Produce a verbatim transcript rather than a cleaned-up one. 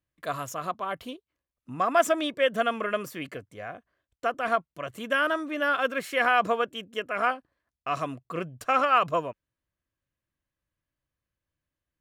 कः सहपाठी मम समीपे धनं ऋणं स्वीकृत्य ततः प्रतिदानं विना अदृश्यः अभवत् इत्यतः अहं क्रुद्धः अभवम्।